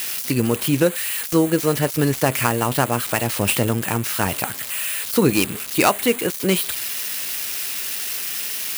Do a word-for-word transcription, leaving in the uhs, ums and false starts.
Motive, so Gesundheitsminister Karl Lauterbach bei der Vorstellung am Freitag. Zugegeben, die Optik ist nicht